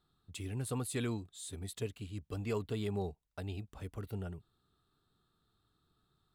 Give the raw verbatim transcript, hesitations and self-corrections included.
జీర్ణ సమస్యలు సెమిస్టర్కి ఇబ్బంది అవుతాయేమో అని భయపడుతున్నాను.